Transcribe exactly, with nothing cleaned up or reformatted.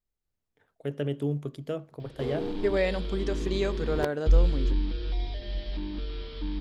Cuéntame tú un poquito cómo está allá. Qué bueno, un poquito frío, pero la verdad todo muy bien.